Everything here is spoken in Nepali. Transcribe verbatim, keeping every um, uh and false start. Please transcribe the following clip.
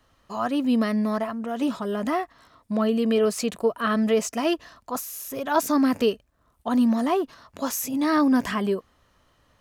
भरे विमान नराम्ररी हल्लँदा मैले मेरो सिटको आर्मरेस्टलाई कस्सेर समातेँ अनि मलाई पसिना आउन थाल्यो।